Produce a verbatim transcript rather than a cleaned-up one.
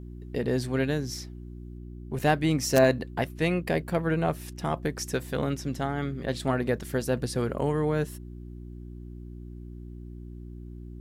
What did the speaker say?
it is what it is. With that being said, I think I covered enough topics to fill in some time. I just wanted to get the first episode over with.